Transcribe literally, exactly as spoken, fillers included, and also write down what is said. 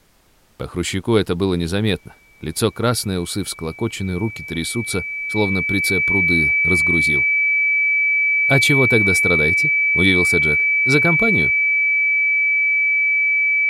По Хрущаку это было незаметно. Лицо красное, усы всклокочены, руки трясутся, словно прицеп руды разгрузил. «А чего тогда страдаете?» — удивился Джек. «За компанию?»